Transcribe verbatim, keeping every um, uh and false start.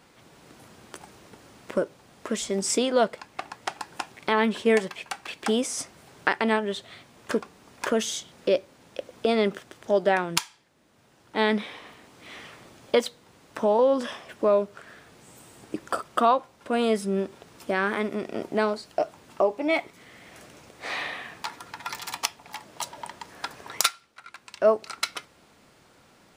put push and see. Look, and here's a piece. And now just pu push it in and pull down, and it's pulled. Well, the call point is yeah, and now uh, open it. Oh.